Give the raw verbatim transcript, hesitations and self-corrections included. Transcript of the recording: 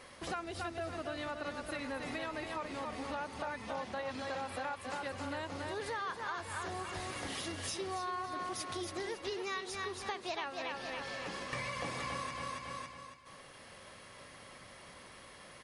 Puszczamy światełko do nieba tradycyjne w zmienionej formie od dwóch lat, tak, bo oddajemy teraz racy świetlne. Dużo osób rzuciło puszki z pieniążków papierowych.